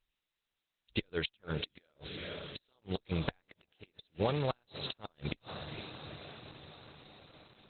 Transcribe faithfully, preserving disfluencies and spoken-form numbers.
The others turned to go, some looking back at the case one last time.